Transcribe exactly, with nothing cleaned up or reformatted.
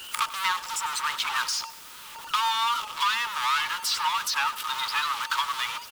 Someone's reaching us. Oh, I am right. It's lights out for the New Zealand economy.